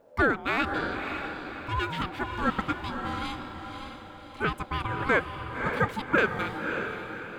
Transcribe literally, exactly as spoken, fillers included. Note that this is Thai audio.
ก่อนหน้านี้ถ้ายังหันทำตัวปกตินี้ใครจะไปรู้ล่ะว่าเขาคิดแบบนั้น